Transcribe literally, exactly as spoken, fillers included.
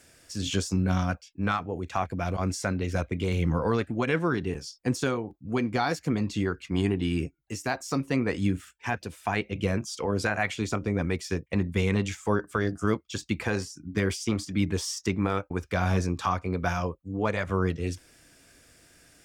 This is just not, not what we talk about on Sundays at the game or, or like whatever it is. And so when guys come into your community, is that something that you've had to fight against, or is that actually something that makes it an advantage for, for your group just because there seems to be this stigma with guys and talking about whatever it is?